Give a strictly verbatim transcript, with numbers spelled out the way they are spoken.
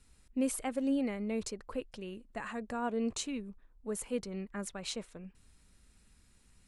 Miss Evelina noted quickly that her garden, too, was hidden as by chiffon.